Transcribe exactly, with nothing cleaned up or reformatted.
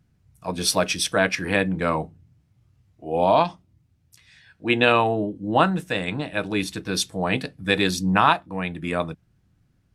I'll just let you scratch your head and go, what? We know one thing, at least at this point, that is not going to be on the